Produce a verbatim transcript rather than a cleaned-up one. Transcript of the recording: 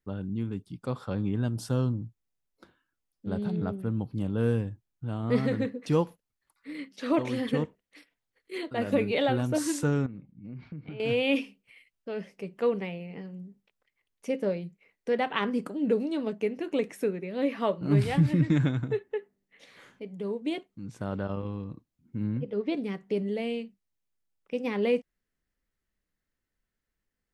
là hình như là chỉ có khởi nghĩa Lam Sơn là thành lập lên một nhà Lê đó. chốt chốt là, chốt là, là khởi nghĩa Lam, Lam Sơn, Sơn. Ê, thôi cái câu này um, chết rồi, tôi đáp án thì cũng đúng nhưng mà kiến thức lịch sử thì hơi hỏng rồi nhá. Thế đố biết sao đâu. Thế đố biết nhà Tiền Lê, cái nhà Lê